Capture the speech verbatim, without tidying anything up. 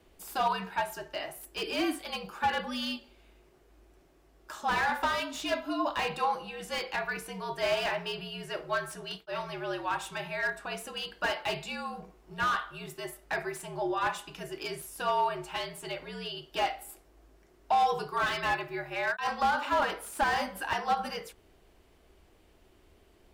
so impressed with this. It is an incredibly clarifying shampoo. I don't use it every single day. I maybe use it once a week. I only really wash my hair twice a week, but I do not use this every single wash because it is so intense and it really gets all the grime out of your hair. I love how it suds. I love that it's